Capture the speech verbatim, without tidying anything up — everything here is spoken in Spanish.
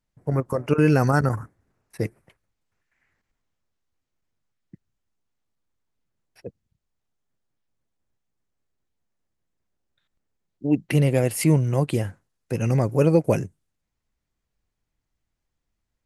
Como el control en la mano. Sí, sí. Uy, tiene que haber sido un Nokia, pero no me acuerdo cuál.